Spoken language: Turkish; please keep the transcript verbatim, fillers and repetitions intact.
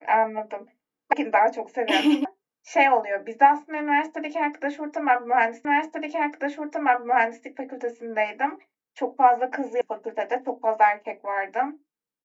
Anladım. Belki daha çok seviyorum. Şey oluyor, biz aslında üniversitedeki arkadaş ortamı, ben mühendis, üniversitedeki arkadaş ortamı, ben mühendislik fakültesindeydim. Çok fazla kız fakültede, çok fazla erkek vardı.